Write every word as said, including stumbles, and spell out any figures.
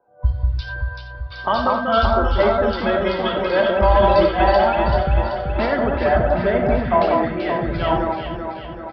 On the sun, the patients may be one of the best calls we've had, and with that, maybe calling in.